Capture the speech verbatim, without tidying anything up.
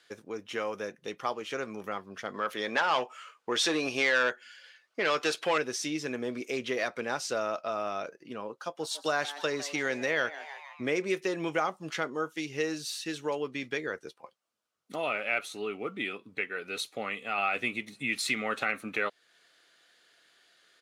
with, with Joe that they probably should have moved on from Trent Murphy. And now we're sitting here, you know, at this point of the season, and maybe A J Epinesa, uh, you know, a couple splash plays here and there. Maybe if they'd moved on from Trent Murphy, his his role would be bigger at this point. Oh, it absolutely would be bigger at this point. Uh, I think you'd, you'd see more time from Daryl